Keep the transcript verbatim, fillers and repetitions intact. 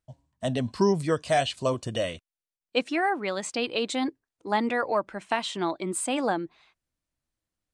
and improve your cash flow today. If you're a real estate agent, lender, or professional in Salem,